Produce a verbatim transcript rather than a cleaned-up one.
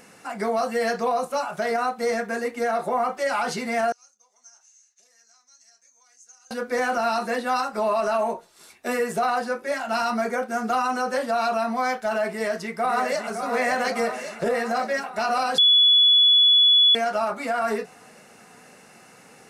قوضي دوستا فياتي بلكي اخواتي عشرين بيرا دجا دولو إزاج بيرا مقردن دانا دجارة موي قرقي جيكالي أزويرقي إذا بيقراش بيرا بيايد